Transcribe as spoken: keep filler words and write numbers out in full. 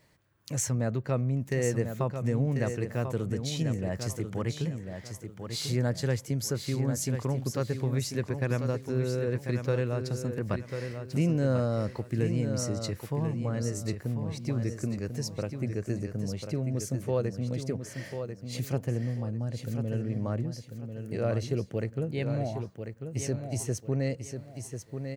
să-mi aduc aminte să de fapt aminte de unde a plecat rădăcinile acestei porecle și în același timp să fiu în sincron cu toate poveștile pe care le-am dat referitoare la această întrebare. Din uh, copilărie mi se zice fă, mai ales de când mă știu, de când gătesc, practic gătesc de când mă știu, mă sunt foa de când mă știu. Și fratele meu mai mare, pe numele lui Marius, are și el o poreclă, îi se spune